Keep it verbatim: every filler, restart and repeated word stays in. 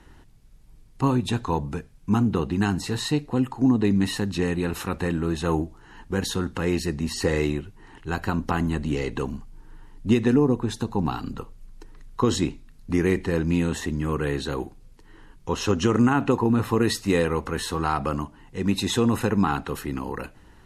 Poi Giacobbe mandò dinanzi a sé qualcuno dei messaggeri al fratello Esaù verso il paese di Seir, la campagna di Edom. Diede loro questo comando: così direte al mio signore Esaù: ho soggiornato come forestiero presso Labano e mi ci sono fermato finora.